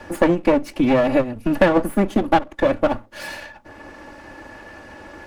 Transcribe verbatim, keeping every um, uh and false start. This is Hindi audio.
सही कैच किया है, मैं उसी की बात कर रहा हूँ।